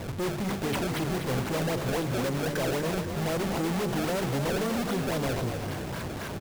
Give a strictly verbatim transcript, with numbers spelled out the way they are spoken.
તેથી સ્ટેશન સુધી પહોંચવામાં થયેલ વિલંબને કારણે મારી કોઈને જોડાણ ગુમાવવાની ચિંતા નથી.